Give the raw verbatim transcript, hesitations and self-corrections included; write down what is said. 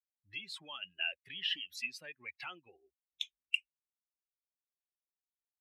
This one na three shapes inside rectangle.